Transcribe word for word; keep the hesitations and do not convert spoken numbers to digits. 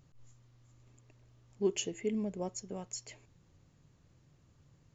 лучшие фильмы двадцать двадцать